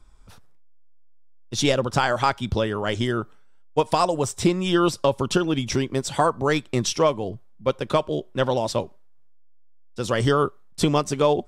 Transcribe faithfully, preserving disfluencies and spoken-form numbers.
She had a retired hockey player right here. What followed was ten years of fertility treatments, heartbreak, and struggle, but the couple never lost hope. It says right here, two months ago,